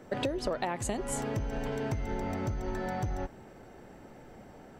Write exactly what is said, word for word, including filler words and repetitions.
characters or accents.